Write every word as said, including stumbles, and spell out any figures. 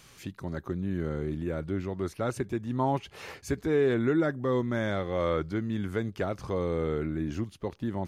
qu'on a connu euh, il y a deux jours de cela. C'était dimanche, c'était le Lac Baomer euh, deux mille vingt-quatre, euh, les joutes sportives en